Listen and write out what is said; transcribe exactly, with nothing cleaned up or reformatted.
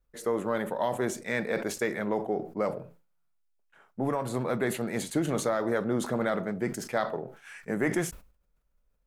those running for office and at the state and local level. Moving on to some updates from the institutional side, we have news coming out of Invictus Capital. Invictus